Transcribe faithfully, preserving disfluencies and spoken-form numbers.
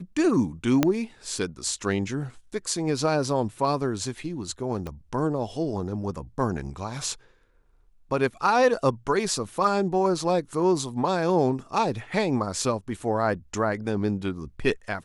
do, do we?" said the stranger, fixing his eyes on father as if he was going to burn a hole in him with a burning glass. "But if I'd a brace of fine boys like those of my own, I'd hang myself before I'd drag them into the pit after